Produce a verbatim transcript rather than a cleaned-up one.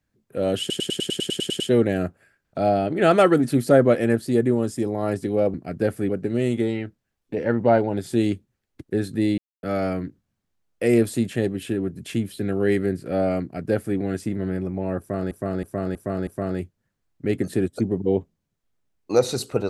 uh sh sh sh showdown. Um, you know, I'm not really too excited about N F C. I do want to see the Lions do well. I definitely, but the main game that everybody want to see is the um A F C Championship with the Chiefs and the Ravens. Um, I definitely want to see my man Lamar finally, finally, finally, finally, finally make it to the Super Bowl. Let's just put it